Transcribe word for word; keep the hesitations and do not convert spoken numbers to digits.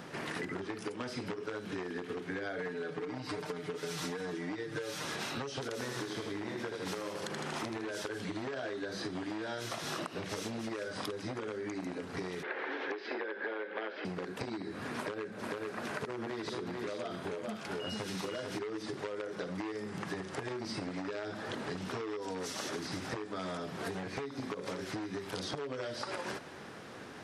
el proyecto más importante de Procrear en la provincia en cuanto a cantidad de viviendas. No solamente son viviendas, sino tiene la tranquilidad y la seguridad las familias que allí van a vivir y los que decidan cada vez más invertir, tener, tener progreso en el trabajo. A San Nicolás, que hoy se puede hablar también de previsibilidad en todo el sistema energético a partir de estas obras.